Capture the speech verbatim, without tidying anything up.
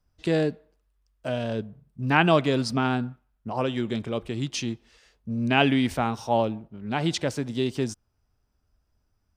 که نه ناگلزمن، نه حالا یورگن کلوپ که هیچی، نه لویی فن خال، نه هیچ کس دیگه ای که